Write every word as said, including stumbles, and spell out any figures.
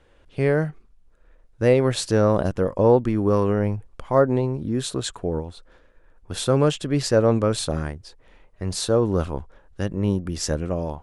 Here they were still at their old bewildering, pardoning, useless quarrels, with so much to be said on both sides, and so little that need be said at all.